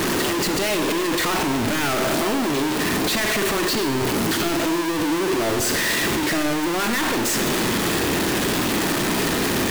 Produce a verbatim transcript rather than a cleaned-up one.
And today we are talking about only chapter fourteen of Only Where the Wind Blows, because what happens?